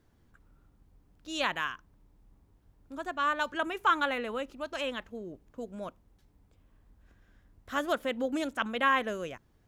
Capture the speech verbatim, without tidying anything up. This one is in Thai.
เกลียดอ่ะมันก็จะบ้าเราเราไม่ฟังอะไรเลยเว้ยคิดว่าตัวเองอ่ะถูกถูกหมดพาสเวิร์ด Facebook มันยังจำไม่ได้เลยอ่ะ